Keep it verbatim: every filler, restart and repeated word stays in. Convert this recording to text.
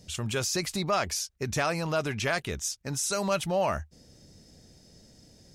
from just sixty bucks, Italian leather jackets, and so much more.